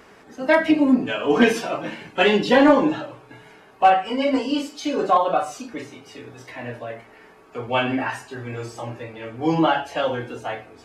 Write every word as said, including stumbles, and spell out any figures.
So there are people who know, so, but in general, no. But in, in the East, too, it's all about secrecy, too. This kind of like the one master who knows something, you know, will not tell their disciples.